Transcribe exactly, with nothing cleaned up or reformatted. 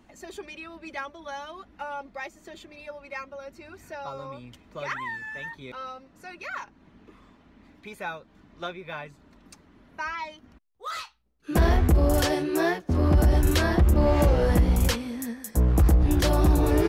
Social media will be down below. Um, Bryce's social media will be down below too. So follow me, plug yeah. me. Thank you. Um, so yeah. Peace out. Love you guys. Bye. What? My boy, my boy, my boy. Don't